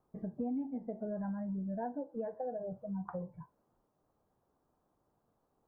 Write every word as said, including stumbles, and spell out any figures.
que sostiene es de color amarillo dorado y alta graduación alcohólica.